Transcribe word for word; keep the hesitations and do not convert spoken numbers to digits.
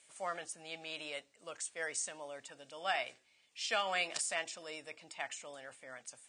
performance in the immediate looks very similar to the delayed, showing essentially the contextual interference effect.